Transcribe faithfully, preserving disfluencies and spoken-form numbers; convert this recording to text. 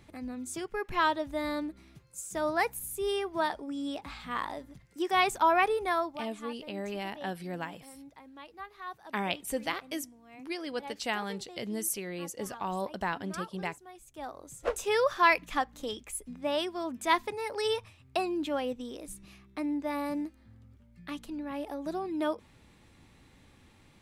and I'm super proud of them. So let's see what we have. You guys already know what every area of your life. I might not have a all right, so that is really what the challenge in this series is all about in Taking Back My Skills. Two heart cupcakes. They will definitely enjoy these. And then I can write a little note.